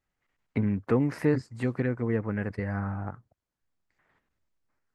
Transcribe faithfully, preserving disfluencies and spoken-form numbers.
Entonces yo creo que voy a ponerte a,